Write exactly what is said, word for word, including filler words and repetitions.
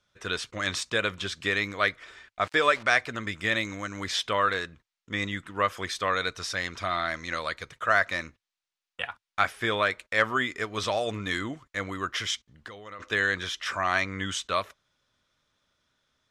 to this point instead of just getting like, I feel like back in the beginning when we started, me and you roughly started at the same time, you know, like at the Kraken. Yeah. I feel like every, it was all new and we were just going up there and just trying new stuff.